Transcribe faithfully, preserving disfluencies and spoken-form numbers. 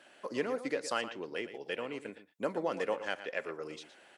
You know, if you get signed to a label, they don't even, number one, they don't have to ever release